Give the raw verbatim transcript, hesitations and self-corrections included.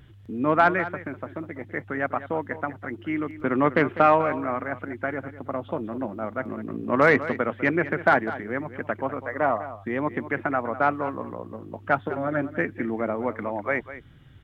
no darle esa sensación de que esto ya pasó, que estamos tranquilos, pero no he pensado en una barrera sanitaria esto para Osorno, no, la verdad no, no, no lo he hecho, pero si es necesario, si vemos que esta cosa se agrava, si vemos que empiezan a brotar los, los, los, los casos nuevamente, sin lugar a dudas que lo vamos a ver.